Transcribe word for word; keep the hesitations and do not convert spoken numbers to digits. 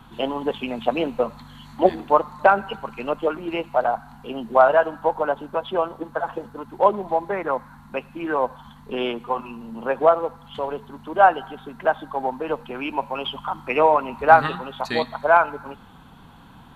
en un desfinanciamiento. Muy importante, porque no te olvides, para encuadrar un poco la situación, un traje hoy un bombero vestido eh, con resguardos sobreestructurales, que es el clásico bombero que vimos con esos camperones grandes, uh-huh, con esas sí. botas grandes, con